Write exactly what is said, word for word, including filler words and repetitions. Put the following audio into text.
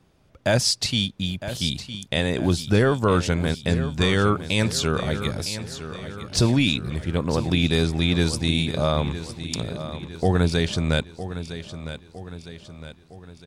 S T E P, and it was their version and, and their answer, I guess, to LEAD. And if you don't know what LEAD is, LEAD is the um, uh, organization that organization that organization that organization.